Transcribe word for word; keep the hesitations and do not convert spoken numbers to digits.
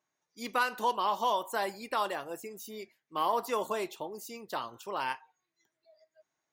一般脱毛后在一到两个星期，毛就会重新长出来。